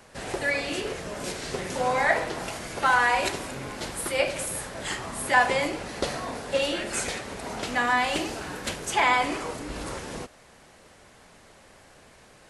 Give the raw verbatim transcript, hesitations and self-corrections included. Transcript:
three, four, five, six, seven, eight, nine, ten.